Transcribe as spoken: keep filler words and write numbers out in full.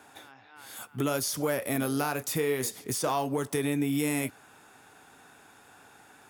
Blood, sweat, and a lot of tears. It's all worth it in the end.